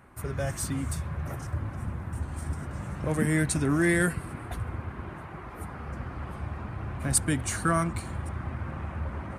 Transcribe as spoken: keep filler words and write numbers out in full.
for the back seat. Over here to the rear, nice big trunk.